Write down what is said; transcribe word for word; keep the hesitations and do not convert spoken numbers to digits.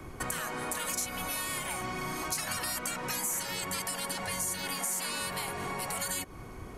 Tra le ciminiere c'è una da pensare, ed una da pensare insieme, ed una da